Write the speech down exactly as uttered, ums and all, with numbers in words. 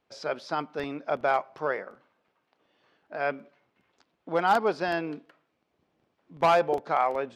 of something about prayer. Um, when I was in Bible college,